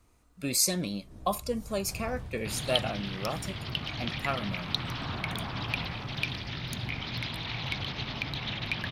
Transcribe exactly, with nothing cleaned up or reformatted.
Buscemi often plays characters that are neurotic and paranoid.